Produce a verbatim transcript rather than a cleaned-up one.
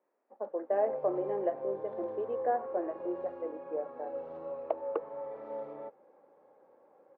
Las facultades combinan las ciencias empíricas con las ciencias religiosas.